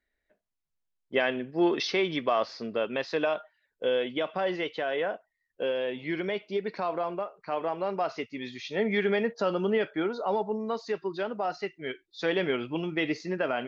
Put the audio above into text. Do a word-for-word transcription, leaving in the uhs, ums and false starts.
Yani bu şey gibi aslında. Mesela e, yapay zekaya e, yürümek diye bir kavramda, kavramdan bahsettiğimizi düşünelim. Yürümenin tanımını yapıyoruz ama bunun nasıl yapılacağını bahsetmiyor, söylemiyoruz. Bunun verisini de vermiyoruz.